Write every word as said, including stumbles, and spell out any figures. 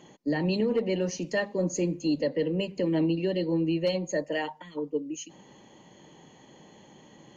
La minore velocità consentita permette una migliore convivenza tra auto, biciclette